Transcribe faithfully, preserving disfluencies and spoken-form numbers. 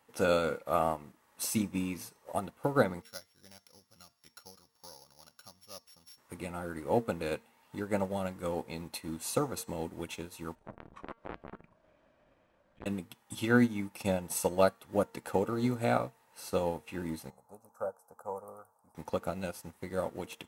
to um, see these on the programming track, you're going to have to open up Decoder Pro. And when it comes up, since, again, I already opened it, you're going to want to go into service mode, which is your... And here you can select what decoder you have. So if you're using a Digitrax decoder, you can click on this and figure out which decoder